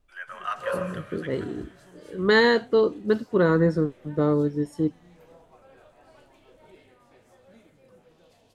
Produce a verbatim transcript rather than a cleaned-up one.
लेता हूँ। आप क्या सुनते हो म्यूजिक? भाई मैं तो मैं तो पुराने सुनता हूँ, जैसे